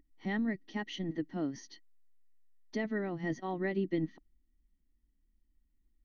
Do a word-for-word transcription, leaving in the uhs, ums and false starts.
Hamrick captioned the post. Devereaux has already been